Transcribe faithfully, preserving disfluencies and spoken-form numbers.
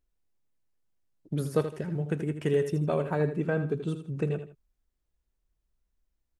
بالظبط، يعني ممكن تجيب كرياتين بقى والحاجات دي، فاهم، بتظبط الدنيا بقى.